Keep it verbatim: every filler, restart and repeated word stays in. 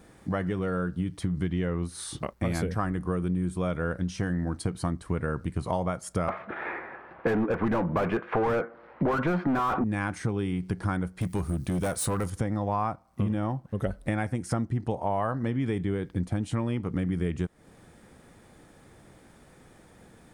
regular YouTube videos uh, and trying to grow the newsletter and sharing more tips on Twitter, because all that stuff, and if we don't budget for it, we're just not naturally the kind of people who do that sort of thing a lot, you mm. know? Okay. And I think some people are. Maybe they do it intentionally, but maybe they just